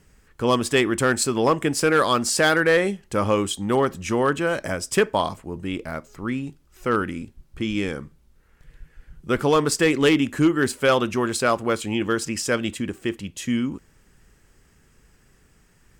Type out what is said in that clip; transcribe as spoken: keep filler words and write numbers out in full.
Columbus State returns to the Lumpkin Center on Saturday to host North Georgia, as tip-off will be at three thirty p.m. The Columbus State Lady Cougars fell to Georgia Southwestern University seventy-two to fifty-two.